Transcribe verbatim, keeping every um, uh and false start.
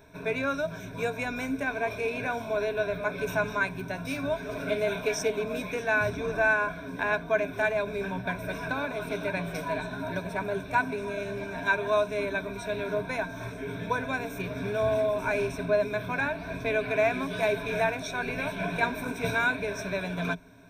periodo y obviamente habrá que ir a un modelo de más, quizás más equitativo, en el que se limite la ayuda uh, por hectárea a un mismo perceptor, etcétera, etcétera. Lo que se llama el capping en argot de la Comisión Europea. Vuelvo a decir, no ahí se pueden mejorar, pero creemos que hay pilares sólidos que han funcionado y que se deben de mantener.